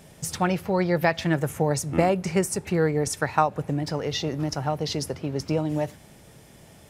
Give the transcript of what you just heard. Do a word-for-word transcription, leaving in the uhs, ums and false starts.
This twenty-four-year veteran of the force mm. begged his superiors for help with the mental issue, mental health issues that he was dealing with.